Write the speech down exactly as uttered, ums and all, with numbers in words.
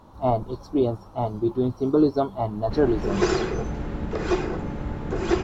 and experience and between symbolism and naturalism.